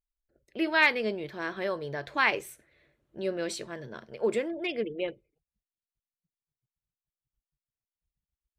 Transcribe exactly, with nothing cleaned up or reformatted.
另外那个女团很有名的 Twice， 你有没有喜欢的呢？我觉得那个里面